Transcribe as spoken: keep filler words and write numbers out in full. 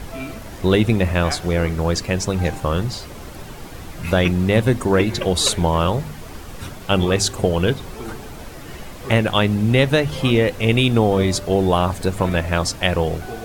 leaving the house wearing noise-cancelling headphones. They never greet or smile unless cornered. And I never hear any noise or laughter from the house at all.